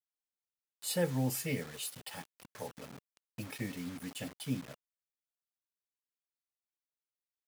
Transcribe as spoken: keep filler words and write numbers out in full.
Several theorists attacked the problem, including Vicentino.